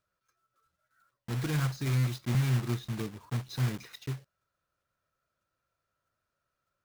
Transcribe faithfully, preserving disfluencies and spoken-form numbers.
Өдрийн хагасыг ингэж дэмий өнгөрөөсөндөө бухимдсан элэгчид